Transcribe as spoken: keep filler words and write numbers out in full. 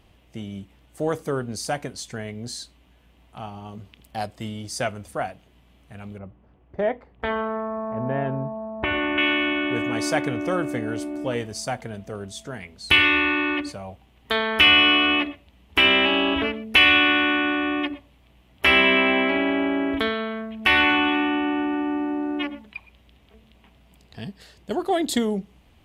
the fourth, third, and second strings um, at the seventh fret. And I'm going to pick, and then with my second and third fingers, play the second and third strings. So. Okay. Then we're going to